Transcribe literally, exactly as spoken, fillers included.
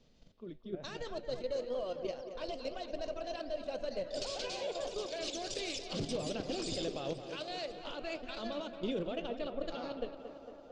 അത് മൊത്തം ശരി ഒരു ഹോബിയാ. അല്ലെങ്കിൽ മൈപ്പിന്നൊക്കെ പറഞ്ഞൊരു അന്ധവിശ്വാസമല്ലേ? അവൻ അങ്ങനെ വിളിക്കല്ലേ പാവം. അതെ അതെ അമ്മാവ, ഇനി ഒരുപാട് കാഴ്ചകൾ അപ്പുറത്ത് കാണാറുണ്ട്.